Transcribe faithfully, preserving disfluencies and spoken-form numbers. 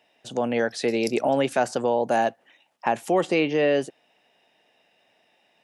Festival in New York City, the only festival that had four stages.